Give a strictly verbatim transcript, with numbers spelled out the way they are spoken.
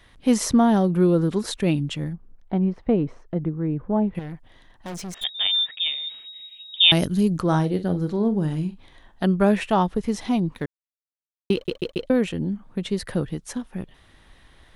His smile grew a little stranger, and his face a degree whiter, as he quietly glided a little away, and brushed off with his handkerchief the aversion which his coat had suffered.